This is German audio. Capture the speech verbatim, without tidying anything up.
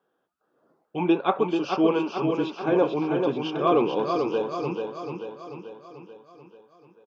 Um den Akku zu schonen und sich keiner unnötigen Strahlung auszusetzen,